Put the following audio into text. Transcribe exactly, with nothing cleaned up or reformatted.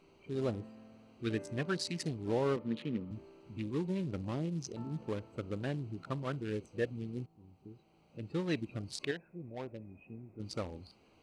Your life, with its never-ceasing roar of machinery, bewildering the minds and intellects of the men who come under its deadening influences, until they become scarcely more than machines themselves,